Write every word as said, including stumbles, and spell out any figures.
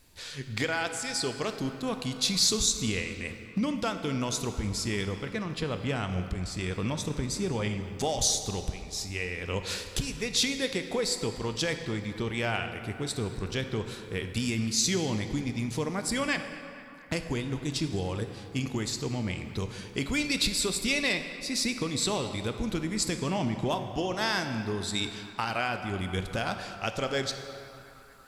Grazie soprattutto a chi ci sostiene, non tanto il nostro pensiero, perché non ce l'abbiamo un pensiero, il nostro pensiero è il vostro pensiero. Chi decide che questo progetto editoriale, che questo progetto eh, di emissione, quindi di informazione, è quello che ci vuole in questo momento, e quindi ci sostiene, sì sì, con i soldi dal punto di vista economico, abbonandosi a Radio Libertà attraverso